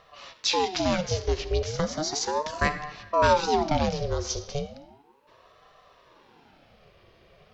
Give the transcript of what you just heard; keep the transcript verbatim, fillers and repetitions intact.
Tu éclaires dix-neuf mille cinq cent soixante-trois, ma vie au-delà de l'immensité.